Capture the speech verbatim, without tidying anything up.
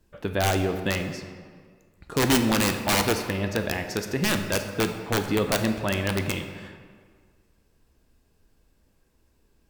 the value of things. Kobe wanted all his fans to have access to him. That's the whole deal about him playing every game.